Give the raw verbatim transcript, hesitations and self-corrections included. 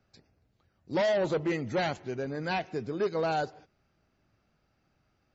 Laws are being drafted and enacted to legalize